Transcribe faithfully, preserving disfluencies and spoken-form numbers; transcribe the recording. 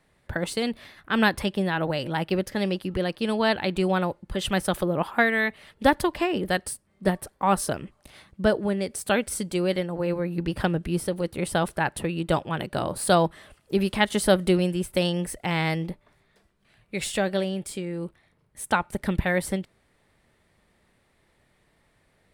person, I'm not taking that away. Like if it's going to make you be like, you know what, I do want to push myself a little harder, that's okay. That's that's awesome. But when it starts to do it in a way where you become abusive with yourself, that's where you don't want to go. So if you catch yourself doing these things and you're struggling to stop the comparison,